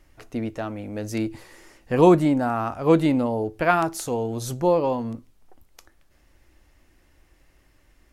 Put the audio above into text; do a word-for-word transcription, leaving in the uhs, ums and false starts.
aktivitami, medzi rodina, rodinou, prácou, zborom.